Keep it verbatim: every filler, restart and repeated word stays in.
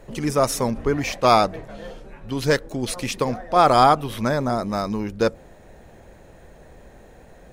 Utilização pelo Estado dos recursos que estão parados, né, na, na, nos depósitos